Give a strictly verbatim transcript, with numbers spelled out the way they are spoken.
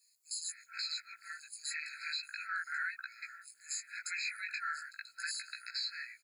When she returned, I did the same.